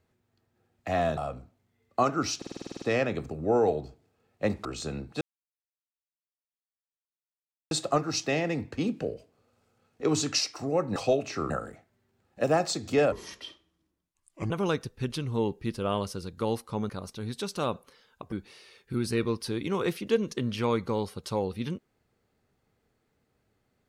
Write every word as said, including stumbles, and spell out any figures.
and um, understanding of the world and and just understanding people. It was extraordinary culture, and that's a gift. I'd never like to pigeonhole Peter Alliss as a golf commentator who's just a, a who is able to, you know, if you didn't enjoy golf at all, if you didn't